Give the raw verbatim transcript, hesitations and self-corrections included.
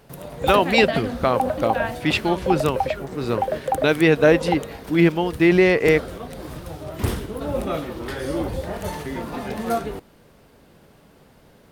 Não, minto. Calma, calma. Fiz confusão, fiz confusão. Na verdade, o irmão dele é... é...